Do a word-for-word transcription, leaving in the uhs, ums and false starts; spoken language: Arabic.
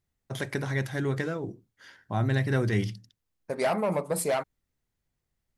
هات لك كده حاجات حلوه كده و... واعملها كده وادعيلي. طب يا عم ما تبص يا عم.